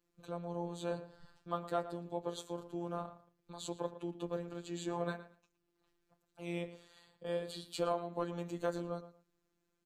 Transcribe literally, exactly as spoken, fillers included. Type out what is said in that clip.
clamorose, mancate un po' per sfortuna, ma soprattutto per imprecisione, e eh, ci, ci eravamo un po' dimenticati di una